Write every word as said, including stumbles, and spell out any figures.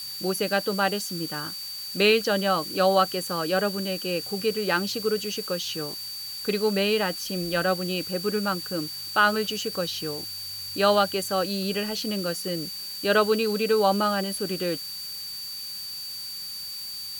모세가 또 말했습니다. 매일 저녁 여호와께서 여러분에게 고기를 양식으로 주실 것이요 그리고 매일 아침 여러분이 배부를 만큼 빵을 주실 것이요 여호와께서 이 일을 하시는 것은 여러분이 우리를 원망하는 소리를